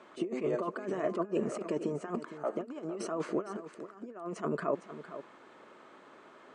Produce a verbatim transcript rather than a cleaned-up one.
主權國家就係一種形式嘅戰爭，有啲人要受苦啦。伊朗尋求尋求